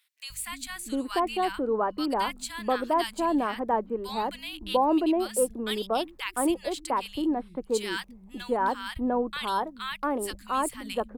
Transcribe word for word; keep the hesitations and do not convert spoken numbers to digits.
दिवसाच्या सुरुवातीला बगदादच्या नाहदा जिल्ह्यात बॉम्बने एक मिनीबस आणि एक टॅक्सी नष्ट केली, ज्यात नऊ ठार आणि आठ जखमी